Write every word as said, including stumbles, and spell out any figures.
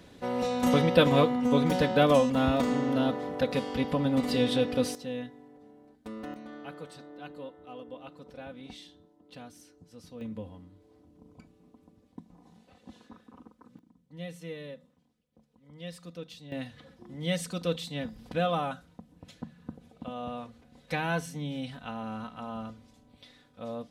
Boh mi tam, Boh mi tak dával na, na také pripomenutie, že proste ako, ako, alebo ako tráviš čas so svojím Bohom. Dnes je neskutočne, neskutočne veľa uh, kázni a, a uh,